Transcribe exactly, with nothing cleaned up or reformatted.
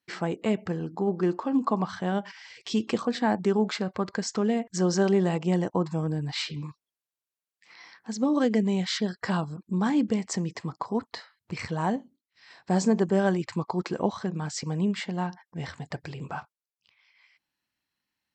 אפל, גוגל, כל מקום אחר, כי ככל שהדירוג של הפודקאסט עולה, זה עוזר לי להגיע לעוד ועוד אנשים. אז בואו רגע ניישר קו, מהי בעצם התמכרות בכלל, ואז נדבר על התמכרות לאוכל, מה הסימנים שלה ואיך מטפלים בה.